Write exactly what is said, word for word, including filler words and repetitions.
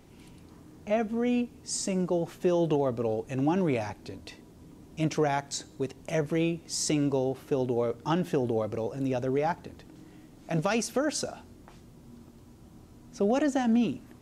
Every single filled orbital in one reactant interacts with every single filled or unfilled orbital in the other reactant, and vice versa. So what does that mean?